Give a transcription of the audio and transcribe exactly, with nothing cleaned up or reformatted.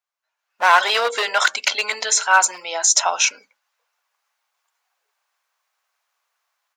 Mario will noch die Klingen des Rasenmähers tauschen.